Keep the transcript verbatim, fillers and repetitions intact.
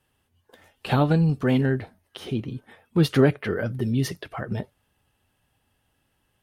Calvin Brainerd Cady was director of the music department.